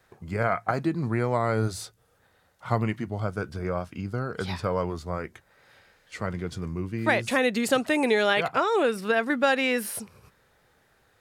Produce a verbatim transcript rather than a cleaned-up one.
Yeah, I didn't realize how many people had that day off either yeah. until I was like trying to go to the movies. Right, trying to do something and you're like, yeah. oh, is everybody's